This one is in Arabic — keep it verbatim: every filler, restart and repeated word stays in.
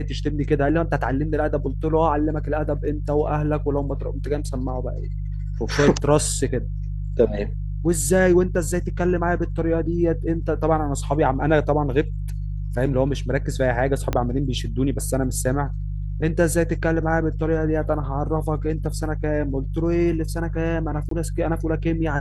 تشتمني كده؟ قال لي انت هتعلمني الادب. قلت له اه اعلمك الادب انت واهلك، ولو ما تر- قمت جاي مسمعه بقى ايه وشويه رص كده. تمام. وازاي وانت ازاي تتكلم معايا بالطريقه ديت؟ انت طبعا انا اصحابي عم انا طبعا غبت، فاهم اللي هو مش مركز في اي حاجه، اصحابي عمالين بيشدوني بس انا مش سامع. انت ازاي تتكلم معايا بالطريقه ديت؟ انا هعرفك انت في سنه كام. قلت له ايه اللي في سنه كام؟ انا في اولى سك- انا في اولى كيمياء.